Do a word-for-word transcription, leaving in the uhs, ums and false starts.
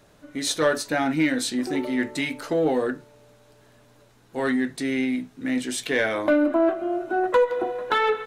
He starts down here, so you think of your D chord or your D major scale.